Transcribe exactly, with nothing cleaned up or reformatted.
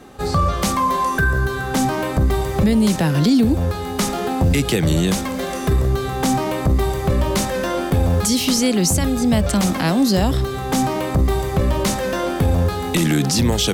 Menée par Lilou et Camille. Diffusée le samedi matin à onze heures et le dimanche